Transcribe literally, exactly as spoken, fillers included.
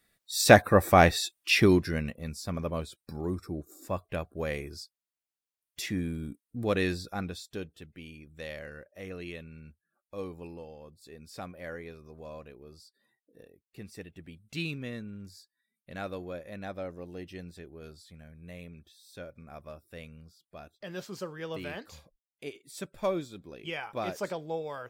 sacrifice children in some of the most brutal, fucked up ways to what is understood to be their alien overlords. In some areas of the world, it was uh, considered to be demons. In other way, in other religions, it was, you know, named certain other things. But and this was a real event. It, supposedly, yeah, but it's like a lore